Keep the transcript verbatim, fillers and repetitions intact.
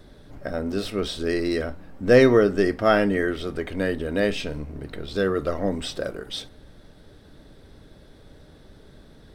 And this was the, uh, they were the pioneers of the Canadian nation because they were the homesteaders.